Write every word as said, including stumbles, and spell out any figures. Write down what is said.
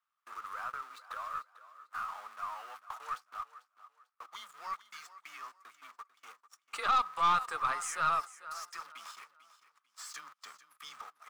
You would rather we starve? No, no, of course not. But we've worked these fields since we were kids. क्या बात है भाई साहब? Still be here, souped and feeble like